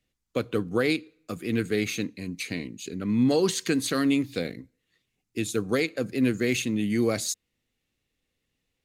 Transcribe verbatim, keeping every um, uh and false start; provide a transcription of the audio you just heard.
but the rate of innovation and change. And the most concerning thing is the rate of innovation in the U S